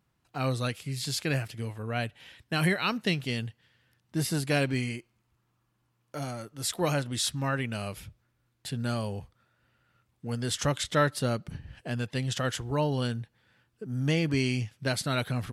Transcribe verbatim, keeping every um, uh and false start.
I was like, he's just going to have to go for a ride. Now here I'm thinking this has got to be, uh, the squirrel has to be smart enough to know when this truck starts up and the thing starts rolling, maybe that's not a comfortable